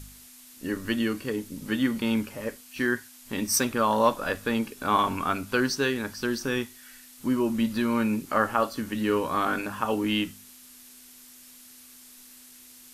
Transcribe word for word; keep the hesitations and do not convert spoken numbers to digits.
your video ca video game capture and sync it all up. I think um, on Thursday, next Thursday, we will be doing our how-to video on how we